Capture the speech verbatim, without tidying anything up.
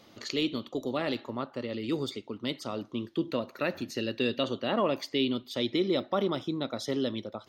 oleks leidnud kogu vajaliku materjali juhuslikult metsa alt ning tuttavad kratid selle töö tasuta ära oleks teinud, sai tellija parima hinnaga selle, mida tahtis.